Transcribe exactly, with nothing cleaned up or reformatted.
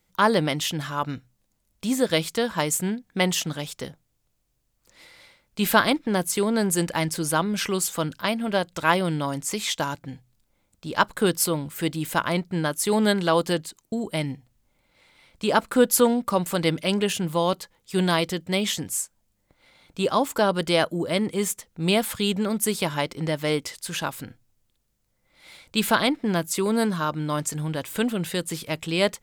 alle Menschen haben. Diese Rechte heißen Menschenrechte. Die Vereinten Nationen sind ein Zusammenschluss von hundertdreiundneunzig Staaten. Die Abkürzung für die Vereinten Nationen lautet U N. Die Abkürzung kommt von dem englischen Wort United Nations. Die Aufgabe der U N ist, mehr Frieden und Sicherheit in der Welt zu schaffen. Die Vereinten Nationen haben neunzehnhundertfünfundvierzig erklärt,